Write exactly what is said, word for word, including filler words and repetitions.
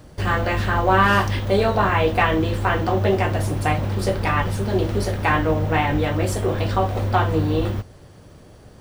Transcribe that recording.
ทางนะคะว่านโยบายการรีฟันต้องเป็นการตัดสินใจของผู้จัดการซึ่งตอนนี้ผู้จัดการโรงแรมยังไม่สะดวกให้เข้าพบตอนนี้